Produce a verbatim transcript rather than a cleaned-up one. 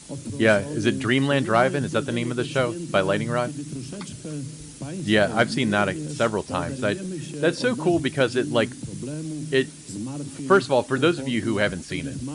Yeah, is it Dreamland Drive-In? Is that the name of the show by Lightning Rod? Yeah, I've seen that a, several times. I, that's so cool because it like it. First of all, for those of you who haven't seen it,